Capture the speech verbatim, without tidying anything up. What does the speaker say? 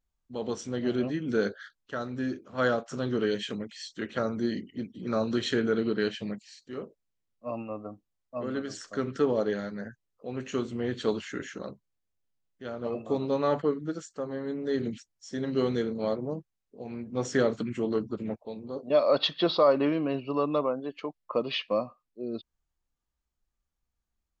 Babasına Hı göre hı. değil de kendi hayatına göre yaşamak istiyor. Kendi in- inandığı şeylere göre yaşamak istiyor. Anladım. Böyle bir Anladım kanka. sıkıntı var yani. Onu çözmeye çalışıyor şu an. Yani o Anladım. konuda ne yapabiliriz tam emin değilim. Senin bir önerin var mı? Onun nasıl yardımcı olabilirim o konuda? Ya açıkçası ailevi mevzularına bence çok karışma. Ee,